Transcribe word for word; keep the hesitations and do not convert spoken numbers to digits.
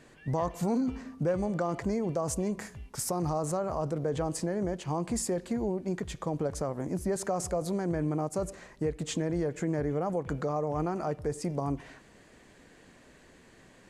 Բաքվում բեմում գանքնի ու տասնհինգ քսան հազար ադրբեջանցիների մեջ հանգիստ երկի ու ինքը չկոմպլեքսավորվեն։ Ես կասկածում եմ մեր մնացած երկիչների, երկրիների վրա, որ կկարողանան այդպեսի բան